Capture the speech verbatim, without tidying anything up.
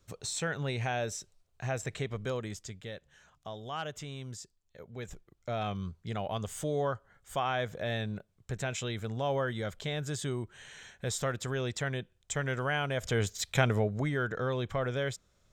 certainly has has the capabilities to get a lot of teams with, um, you know, on the four, five, and potentially even lower. You have Kansas, who has started to really turn it turn it around after kind of a weird early part of theirs.